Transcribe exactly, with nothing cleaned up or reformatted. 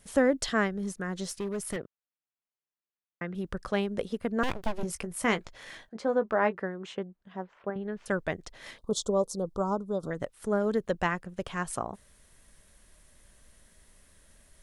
third time his majesty was sent. He proclaimed that he could not give his consent until the bridegroom should have slain a serpent, which dwelt in a broad river that flowed at the back of the castle.